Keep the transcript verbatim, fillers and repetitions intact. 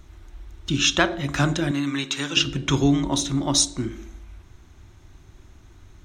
Die Stadt erkannte eine militärische Bedrohung aus dem Osten.